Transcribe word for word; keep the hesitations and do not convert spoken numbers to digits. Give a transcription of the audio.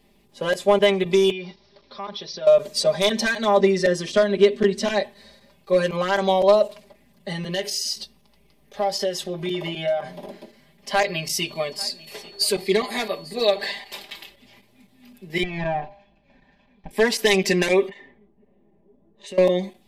So that's one thing to be conscious of. So hand tighten all these as they're starting to get pretty tight. Go ahead and line them all up. And the next process will be the uh, tightening sequence. So if you don't have a book, the uh, first thing to note, so